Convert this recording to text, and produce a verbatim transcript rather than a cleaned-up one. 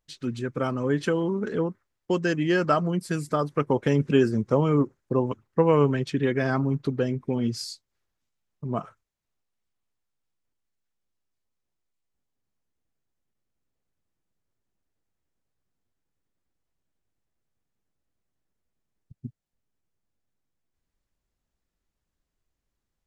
do dia para a noite, eu, eu poderia dar muitos resultados para qualquer empresa. Então, eu prova- provavelmente iria ganhar muito bem com isso. Uma-